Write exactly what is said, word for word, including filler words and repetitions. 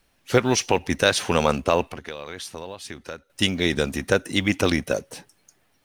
Fer-los palpitar és fonamental perquè la resta de la ciutat tinga identitat i vitalitat.